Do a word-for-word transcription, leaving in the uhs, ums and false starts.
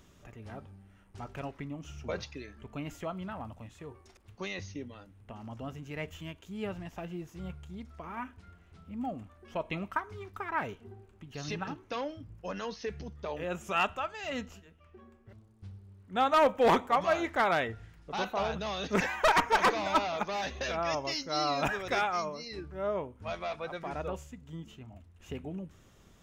Tá ligado? Mas eu quero uma opinião sua. Pode crer. Tu conheceu a mina lá, não conheceu? Conheci, mano. Então, ela mandou umas indiretinhas aqui, as mensagenzinhas aqui, pá. Irmão, só tem um caminho, carai. Ser putão ou não ser putão. Exatamente. Não, não, porra, calma vai. aí, carai. Eu tô ah, falando. Tá, não. Calma, vai. Calma, calma, calma. Não. Vai, vai, vai. A parada é o seguinte, irmão. Chegou num